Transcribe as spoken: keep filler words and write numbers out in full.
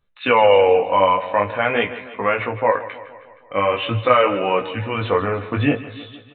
叫呃 Frontanic Provincial Park，呃是在我居住的小镇附近。